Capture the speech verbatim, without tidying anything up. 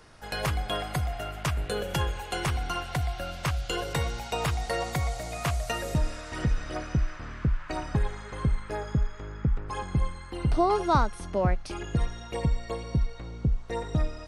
Pole vault sport.